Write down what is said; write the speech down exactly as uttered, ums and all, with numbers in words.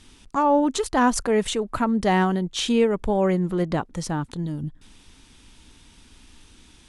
Oh, just ask her if she'll come down and cheer a poor invalid up this afternoon.